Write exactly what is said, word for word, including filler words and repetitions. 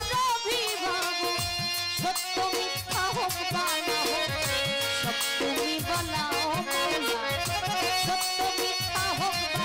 রবি বাবু সত্য মিথ্যা হোক বা না হোক সব তুমি বলাও মাওলা।